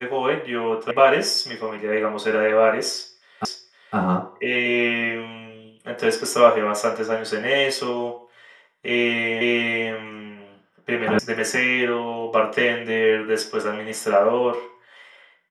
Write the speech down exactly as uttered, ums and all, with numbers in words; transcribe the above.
joven, yo trabajé en bares, mi familia, digamos, era de bares. Ajá. Eh, entonces, pues trabajé bastantes años en eso. Eh, primero de mesero, bartender, después administrador.